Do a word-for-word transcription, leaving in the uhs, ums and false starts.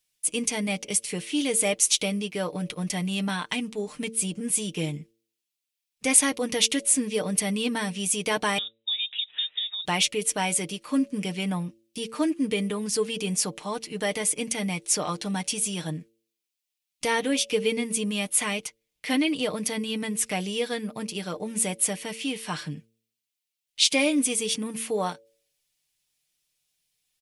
Das Internet ist für viele Selbstständige und Unternehmer ein Buch mit sieben Siegeln. Deshalb unterstützen wir Unternehmer wie Sie dabei, beispielsweise die Kundengewinnung, die Kundenbindung sowie den Support über das Internet zu automatisieren. Dadurch gewinnen Sie mehr Zeit, können Ihr Unternehmen skalieren und Ihre Umsätze vervielfachen. Stellen Sie sich nun vor,